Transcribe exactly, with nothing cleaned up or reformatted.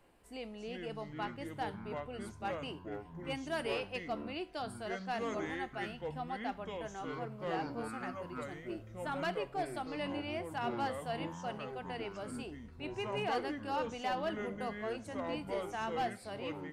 मुस्लिम league एवं Pakistan people's party केंद्र रे एक मिलित सरकार गठन पई क्षमता बंटन फर्मुला घोषणा करिसेंती। सांबादिक सम्मेलन रे शाहबाज शरीफ को निकट रे बसी पीपीपी अध्यक्ष बिलावल भुट्टो कहिसेंती जे शाहबाज शरीफ